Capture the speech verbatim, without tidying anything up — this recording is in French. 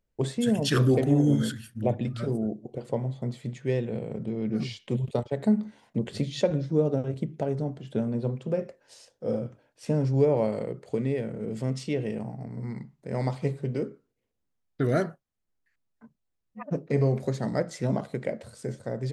Aussi, Ceux qui on tirent peut très bien beaucoup, euh, ceux qui font beaucoup de l'appliquer passes. aux, aux performances individuelles euh, de, de, ch- de tout un chacun. Donc, si chaque joueur dans l'équipe, par exemple, je te donne un exemple tout bête, euh, si un joueur euh, prenait euh, vingt tirs et en, et en marquait que deux, C'est vrai? et ben au prochain match, s'il en marque quatre, ce sera déjà